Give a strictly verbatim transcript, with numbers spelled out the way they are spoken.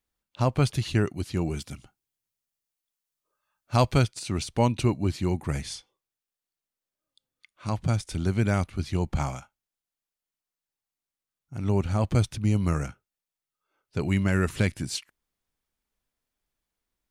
Help us to hear it with your wisdom. Help us to respond to it with your grace. Help us to live it out with your power. And Lord, help us to be a mirror, that we may reflect its